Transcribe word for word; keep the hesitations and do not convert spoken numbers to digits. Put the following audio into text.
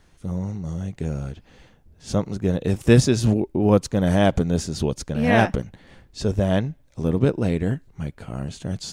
Oh my God, something's gonna. If this is w- what's gonna happen, this is what's gonna yeah. happen. So then, a little bit later, my car starts